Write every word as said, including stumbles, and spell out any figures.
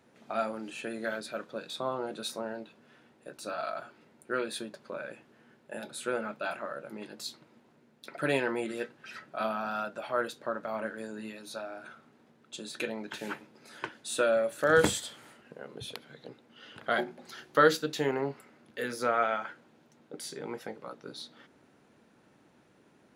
I wanted to show you guys how to play a song I just learned. It's uh, really sweet to play, and it's really not that hard. I mean, it's pretty intermediate. Uh, the hardest part about it really is uh, just getting the tuning. So first, here, let me see if I can. All right, first the tuning is, uh, let's see, let me think about this.